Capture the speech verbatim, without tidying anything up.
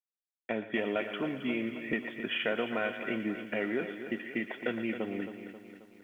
As the electron beam hits the shadow mask in these areas, it hits unevenly.